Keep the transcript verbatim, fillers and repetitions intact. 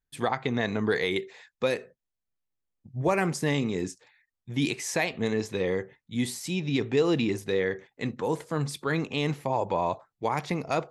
rocking that number eight. But what I'm saying is the excitement is there. You see the ability is there. And both from spring and fall ball, watching up